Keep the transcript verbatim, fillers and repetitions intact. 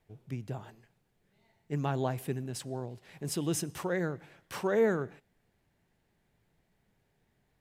be done in my life and in this world. And so listen, prayer, prayer